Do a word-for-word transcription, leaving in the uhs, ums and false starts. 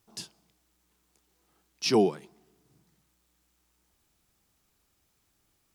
joy.